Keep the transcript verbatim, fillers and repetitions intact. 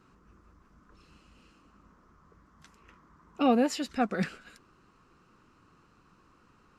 Oh, that's just pepper.